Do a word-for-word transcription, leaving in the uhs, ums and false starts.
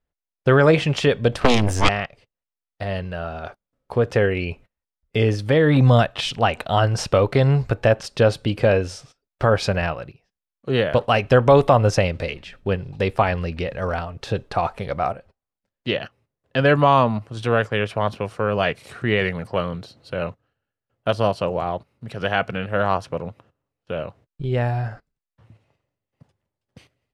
the relationship between Zach and uh, Quateri is very much like unspoken, but that's just because personality. Yeah. But like they're both on the same page when they finally get around to talking about it. Yeah. And their mom was directly responsible for like creating the clones. So that's also wild because it happened in her hospital. So yeah.